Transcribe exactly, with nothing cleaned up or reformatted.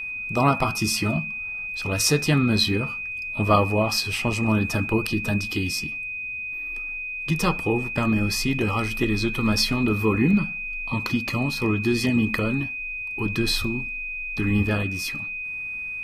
Dans la partition, sur la septième mesure, on va avoir ce changement de tempo qui est indiqué ici. Guitar Pro vous permet aussi de rajouter des automations de volume en cliquant sur le deuxième icône au-dessous de l'univers édition.